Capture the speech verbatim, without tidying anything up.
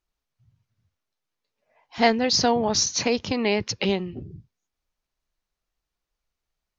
Henderson was taking it in.